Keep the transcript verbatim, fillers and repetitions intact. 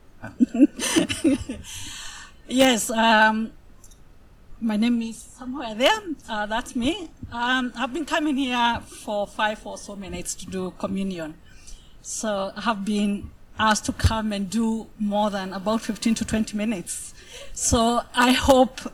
Yes, um, my name is somewhere there. Uh, that's me. Um, I've been coming here for five or so minutes to do communion. So I have been asked to come and do more than about fifteen to twenty minutes. So I hope